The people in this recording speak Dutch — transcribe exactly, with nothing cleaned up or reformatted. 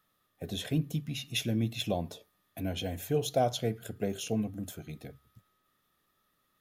Het is geen typisch islamitisch land, en er zijn veel staatsgrepen gepleegd zonder bloedvergieten.